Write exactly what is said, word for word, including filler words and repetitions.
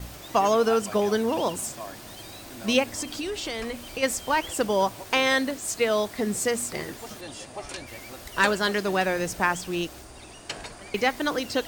follow those golden rules. The execution is flexible and still consistent. I was under the weather this past week. I definitely took